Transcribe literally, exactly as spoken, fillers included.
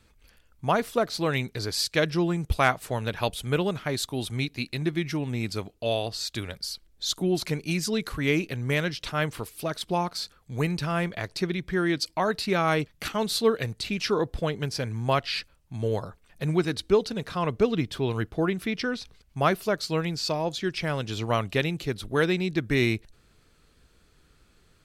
MyFlexLearning is a scheduling platform that helps middle and high schools meet the individual needs of all students. Schools can easily create and manage time for flex blocks, win time, activity periods, R T I, counselor and teacher appointments, and much more. And with its built-in accountability tool and reporting features, MyFlexLearning solves your challenges around getting kids where they need to be